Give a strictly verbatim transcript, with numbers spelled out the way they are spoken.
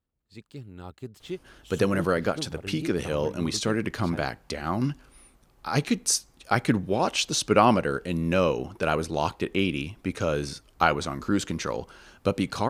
But then whenever I got to the peak of the hill and we started to come back down, I could I could watch the speedometer and know that I was locked at eighty because I was on cruise control. But because